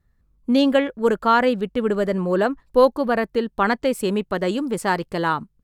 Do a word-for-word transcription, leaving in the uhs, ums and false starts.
நீங்கள் ஒரு காரை விட்டுவிடுவதன் மூலம் போக்குவரத்தில் பணத்தை சேமிப்பதையும் விசாரிக்கலாம்.